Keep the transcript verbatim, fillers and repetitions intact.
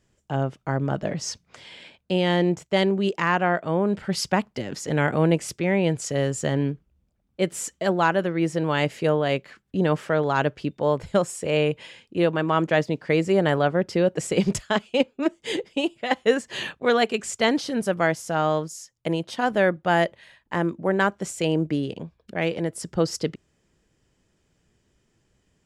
of our mothers. And then we add our own perspectives and our own experiences. And it's a lot of the reason why I feel like, you know, for a lot of people, they'll say, you know, my mom drives me crazy and I love her too at the same time, because we're like extensions of ourselves and each other, but um, we're not the same being, right? And it's supposed to be.